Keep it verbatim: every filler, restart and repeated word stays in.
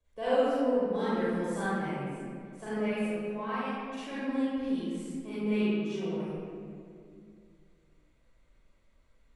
Those were wonderful Sundays, Sundays of quiet, trembling peace, innate joy.